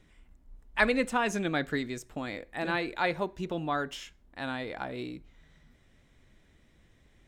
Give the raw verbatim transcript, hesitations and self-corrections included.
I mean, it ties into my previous point, and yeah. I, I hope people march, and I, I